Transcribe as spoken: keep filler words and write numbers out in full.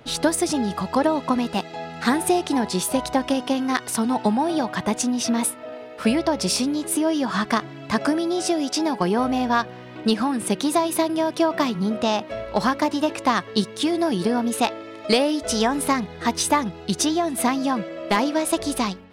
一筋に心を込めて、半世紀の実績と経験がその思いを形にします。冬と地震に強いお墓、匠にじゅういちのご用命は、日本石材産業協会認定お墓ディレクター一級のいるお店、ゼロいちよんさん はちさん いちよんさんよん 大和石材。